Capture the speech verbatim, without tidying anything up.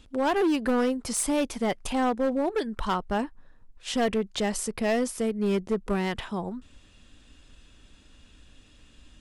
"What are you going to say to that terrible woman, Papa?" shuddered Jessica as they neared the Brant home.